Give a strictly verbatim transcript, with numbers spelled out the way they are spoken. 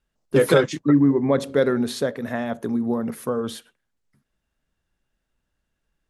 Defensively, we were much better in the second half than we were in the first.